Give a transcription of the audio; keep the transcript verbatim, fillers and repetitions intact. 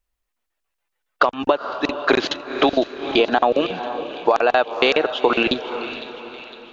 கம்பத்துக் கிறிஸ்து-எனவும் பலபேர் சொல்லிச்